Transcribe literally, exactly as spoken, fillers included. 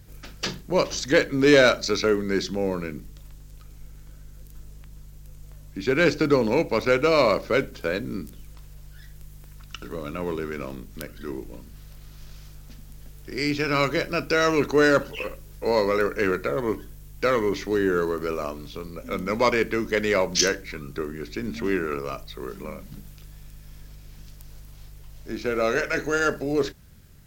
What's getting thee out so soon this morning? He said, Esther done up. I said, oh, I've had ten. That's what I know we're living on next door one. He said, oh, getting a terrible queer... Oh, well, it was a terrible, terrible swear with Vilance, and, and nobody took any objection to you, since swear of that sort, like. He said, oh, getting a queer post